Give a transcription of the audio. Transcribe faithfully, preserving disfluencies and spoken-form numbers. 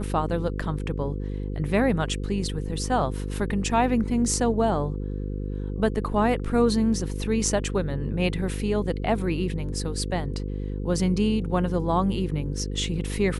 father looked comfortable and very much pleased with herself for contriving things so well. But the quiet prosings of three such women made her feel that every evening so spent was indeed one of the long evenings she had fearfully